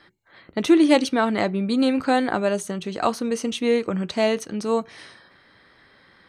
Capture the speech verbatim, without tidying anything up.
Natürlich hätte ich mir auch ein Airbnb nehmen können, aber das ist natürlich auch so ein bisschen schwierig und Hotels und so.